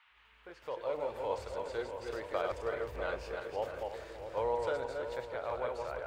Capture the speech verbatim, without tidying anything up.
Please call oh one four seven two, three five three, nine six one, or alternatively check out our website